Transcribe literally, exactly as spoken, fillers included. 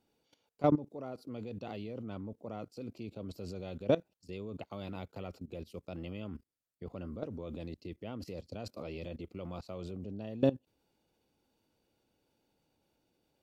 ካብ ምቁራጽ መገዲ ኣየር ናብ ምቁራጽ ስልኪ ከም ዝተዘጋገረ ዘይወግዓውያን ኣካላት ክገልጹ ቀኒዮም እዮም። ይኹን እምበር ብወገን ኢትዮጵያ ምስ ኤርትራ ዝተቐየረ ዲፕሎማሲያዊ ዝምድና የለን።